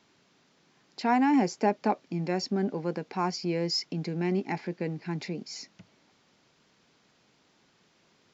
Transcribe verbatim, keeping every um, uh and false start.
China has stepped up investment over the past years into many African countries